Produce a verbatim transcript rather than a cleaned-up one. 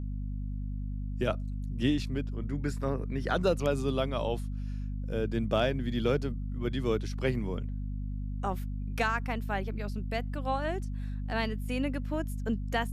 Ja, gehe ich mit. Und du bist noch nicht ansatzweise so lange auf äh, den Beinen wie die Leute, über die wir heute sprechen wollen. Auf gar keinen Fall. Ich habe mich aus dem Bett gerollt, meine Zähne geputzt und das